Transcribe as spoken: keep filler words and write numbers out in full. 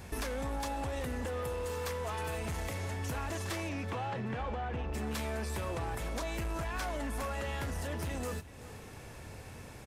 Through a window I try to speak, but nobody can hear, so I wait around for an answer to a